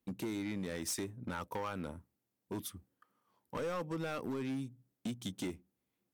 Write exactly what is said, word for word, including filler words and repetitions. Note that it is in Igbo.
nke iri na ise na-akọwa na otu onye ọbụla nwere ikike